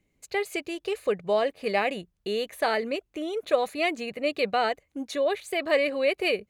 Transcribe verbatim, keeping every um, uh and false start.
Manchester city के football खिलाड़ी एक साल में तीन ट्राफियां जीतने के बाद जोश से भरे हुए थे।